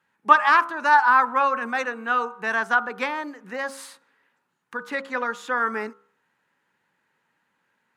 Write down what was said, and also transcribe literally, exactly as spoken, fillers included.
But after that, I wrote and made a note that as I began this particular sermon,